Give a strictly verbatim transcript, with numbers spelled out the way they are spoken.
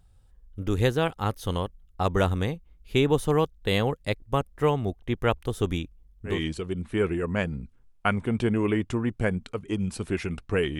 দুহেজাৰ আঠ চনত আব্ৰাহামে সেই বছৰত তেওঁৰ একমাত্ৰ মুক্তিপ্ৰাপ্ত ছবি